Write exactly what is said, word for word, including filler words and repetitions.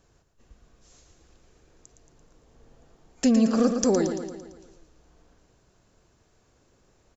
ты не крутой